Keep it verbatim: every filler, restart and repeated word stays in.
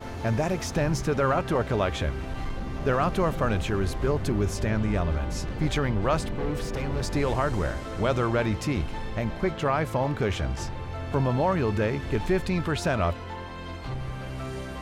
and that extends to their outdoor collection. Their outdoor furniture is built to withstand the elements, featuring rust-proof stainless steel hardware, weather-ready teak, and quick-dry foam cushions. For Memorial Day, get fifteen percent off